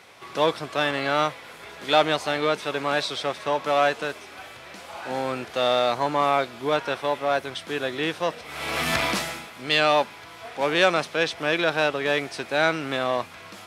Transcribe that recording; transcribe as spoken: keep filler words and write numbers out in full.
Trockentraining, ich glaube, wir sind gut für die Meisterschaft vorbereitet und äh, haben auch gute Vorbereitungsspiele geliefert. Wir probieren das Bestmögliche dagegen zu tun. Wir